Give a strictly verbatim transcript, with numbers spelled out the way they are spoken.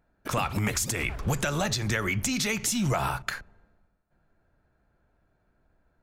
Clock mixtape with the legendary D J T-Rock.